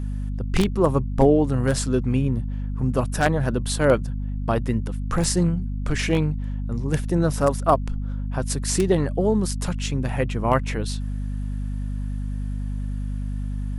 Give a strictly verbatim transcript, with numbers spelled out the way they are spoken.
The people of a bold and resolute mien, whom D'Artagnan had observed, by dint of pressing, pushing, and lifting themselves up, had succeeded in almost touching the hedge of archers.